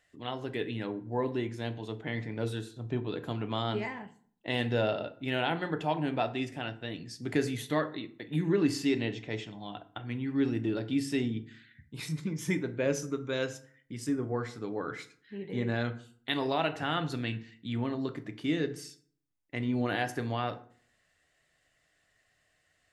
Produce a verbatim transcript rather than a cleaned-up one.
when I look at, you know, worldly examples of parenting, those are some people that come to mind. Yes. And, uh, you know, I remember talking to him about these kind of things because you start, you really see it in education a lot. I mean, you really do. Like you see, you see the best of the best, you see the worst of the worst, you, you know? And a lot of times, I mean, you want to look at the kids and you want to ask them why